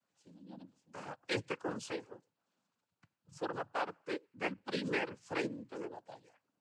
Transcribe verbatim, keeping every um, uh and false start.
Este consejo forma parte del primer frente de batalla.